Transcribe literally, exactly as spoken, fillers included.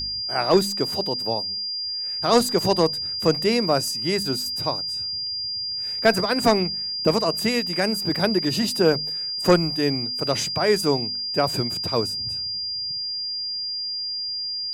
herausgefordert waren. Herausgefordert von dem, was Jesus tat. Ganz am Anfang, da wird erzählt die ganz bekannte Geschichte von, den, von der Speisung der fünftausend.